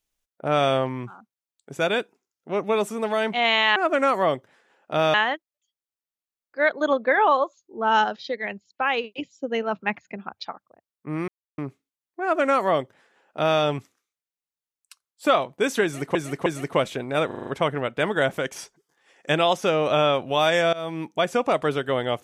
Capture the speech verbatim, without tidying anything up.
Um, uh. Is that it? What What else is in the rhyme? And no, they're not wrong. Uh, gr- little girls love sugar and spice, so they love Mexican hot chocolate. Mm-hmm. Well, they're not wrong. Um, so this raises the quiz. The quiz is the question. Now that we're talking about demographics, and also uh, why um, why soap operas are going off